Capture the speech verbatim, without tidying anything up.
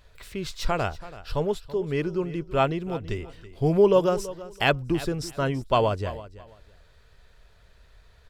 Hagfish ছাড়া সমস্ত মেরুদণ্ডী প্রাণীর মধ্যে হোমোলগাস অ্যাবডুসেন স্নায়ু পাওয়া যায়।